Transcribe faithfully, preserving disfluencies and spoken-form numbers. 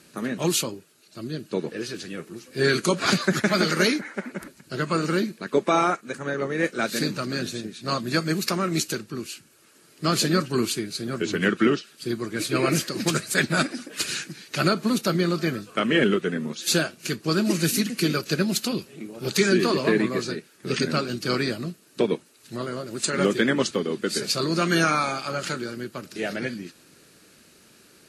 También. Also, también. Todo. Eres el señor Plus. El Copa, Copa del Rey. ¿La Copa del Rey? La Copa, déjame que lo mire, la tenemos. Sí, también, sí. sí, sí. No, yo, me gusta más mister Plus. No, el señor Plus, sí, el señor Plus. ¿El señor Plus? Sí, porque el señor Banesto con una escena. Canal Plus también lo tiene. También lo tenemos. O sea, que podemos decir que lo tenemos todo. Lo tienen sí, todo, vamos, los de, sí, digital, en teoría, ¿no? Todo. Vale, vale, muchas gracias. Lo tenemos todo, Pepe. Salúdame a, a Evangelio de mi parte. Y a Melendi.